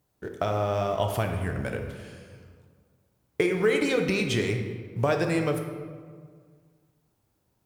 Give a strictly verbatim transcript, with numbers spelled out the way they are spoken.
Uh, I'll find it here in a minute. A radio D J by the name of